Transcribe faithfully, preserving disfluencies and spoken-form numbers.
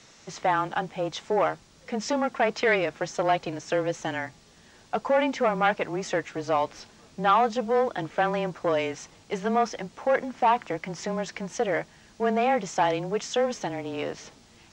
is found on page four, Consumer Criteria for Selecting a Service Center. According to our market research results, knowledgeable and friendly employees is the most important factor consumers consider when they are deciding which service center to use.